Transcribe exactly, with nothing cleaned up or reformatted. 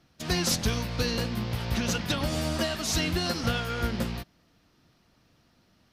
They're stupid, cause I don't ever seem to learn.